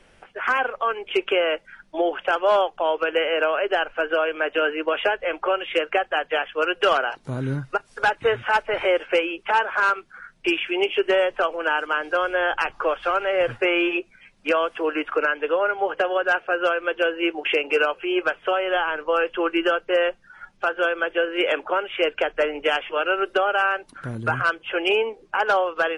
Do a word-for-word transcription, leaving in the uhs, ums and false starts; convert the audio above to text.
هر آنچه که محتوا قابل ارائه در فضای مجازی باشد امکان شرکت در جشنواره دارد. بله. و البته سطح حرفه‌ای تر هم پیش بینی شده تا هنرمندان عکاسان حرفه‌ای یا تولید کنندگان محتوا در فضای مجازی، موشنگرافی و سایر انواع تولیدات فضای مجازی امکان شرکت در این جشنواره رو دارند. بله. و همچنین علاوه بر